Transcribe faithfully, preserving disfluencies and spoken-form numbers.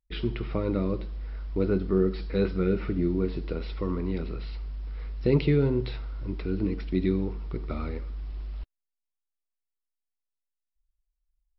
to find out whether it works as well for you as it does for many others. Thank you, and until the next video, goodbye.